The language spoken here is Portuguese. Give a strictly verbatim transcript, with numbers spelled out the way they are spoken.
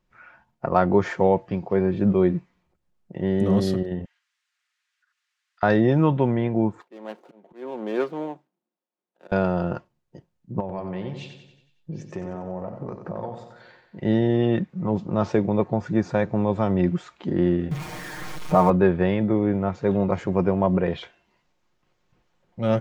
Alagou shopping, coisa de doido. Nossa. E aí no domingo fiquei mais tranquilo mesmo. Uh, novamente, visitei minha namorada e tal. E no- na segunda consegui sair com meus amigos, que tava devendo, e na segunda a chuva deu uma brecha. Ah,